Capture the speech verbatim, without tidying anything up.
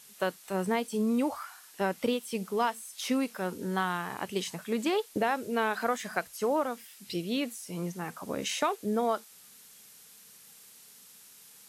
этот, знаете, нюх, третий глаз, чуйка на отличных людей, да, на хороших актеров, певиц, я не знаю, кого еще. Но